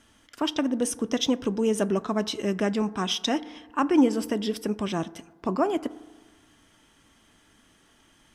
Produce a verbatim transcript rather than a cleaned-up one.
zwłaszcza gdy bezskutecznie próbuje zablokować gadzią paszczę, aby nie zostać żywcem pożartym. Pogonię te